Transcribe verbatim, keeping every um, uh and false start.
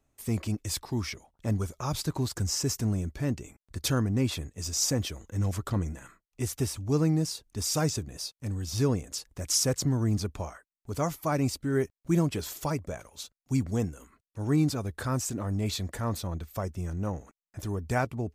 Thinking is crucial, and with obstacles consistently impending, determination is essential in overcoming them. It's this willingness, decisiveness, and resilience that sets Marines apart. With our fighting spirit, we don't just fight battles, we win them. Marines are the constant our nation counts on to fight the unknown. And through adaptable